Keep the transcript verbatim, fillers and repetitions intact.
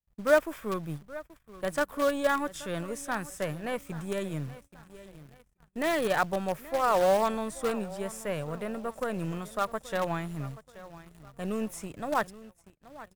Brafufuro bi. Gata kro yi ahokyere no esanse na afidie ayi no. Na ye abomofo a wo no nso anigye se wo de no bekọ animu no so akọkyere wan hene. Enu nti na wa